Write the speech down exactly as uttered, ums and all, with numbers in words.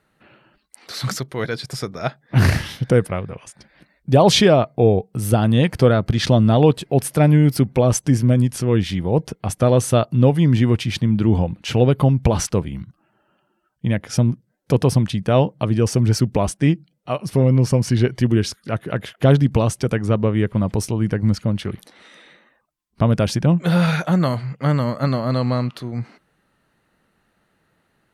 To som chcel povedať, že to sa dá. To je pravda vlastne. Ďalšia o Zane, ktorá prišla na loď odstraňujúcu plasty zmeniť svoj život a stala sa novým živočíšnym druhom, človekom plastovým. Inak som, toto som čítal a videl som, že sú plasty a spomenul som si, že ty budeš, ak, ak každý plast ťa tak zabaví ako naposledy, tak sme skončili. Pamätáš si to? Uh, áno, áno, áno, áno, mám tu...